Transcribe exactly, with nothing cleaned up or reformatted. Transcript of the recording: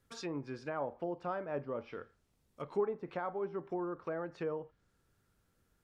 Parsons is now a full-time edge rusher. According to Cowboys reporter Clarence Hill,